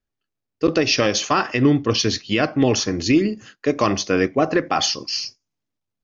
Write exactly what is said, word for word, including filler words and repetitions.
Tot això es fa en un procés guiat molt senzill que consta de quatre passos.